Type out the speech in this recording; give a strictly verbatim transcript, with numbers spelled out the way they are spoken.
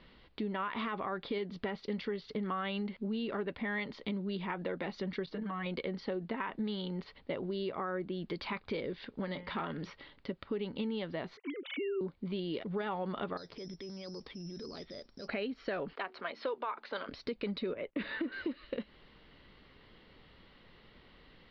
do not have our kids' best interest in mind. We are the parents and we have their best interest in mind. And so that means that we are the detective when it comes to putting any of this into the realm of our kids being able to utilize it. Okay, so that's my soapbox and I'm sticking to it.